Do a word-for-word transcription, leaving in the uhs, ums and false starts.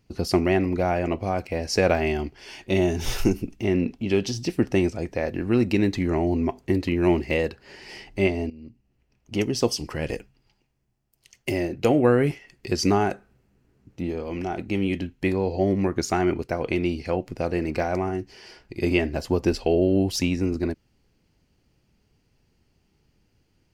because some random guy on a podcast said I am, and and you know, just different things like that. To really get into your own into your own head and give yourself some credit. And don't worry, it's not, you know, I'm not giving you the big old homework assignment without any help, without any guideline. Again, that's what this whole season is going to